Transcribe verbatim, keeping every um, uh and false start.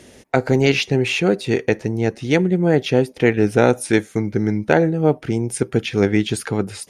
А конечном счете это неотъемлемая часть реализации фундаментального принципа человеческого достоинства.